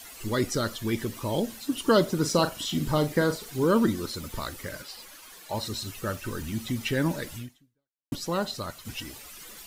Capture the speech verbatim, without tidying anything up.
The White Sox Wake-Up Call. Subscribe to the Sox Machine Podcast wherever you listen to podcasts. Also subscribe to our YouTube channel at youtube dot com slash Sox Machine.